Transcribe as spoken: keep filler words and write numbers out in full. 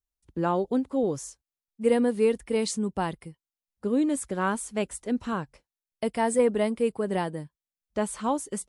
Blau und groß. Grama verde cresce no parque. Grünes Gras wächst im Park. A casa é branca e quadrada. Das Haus ist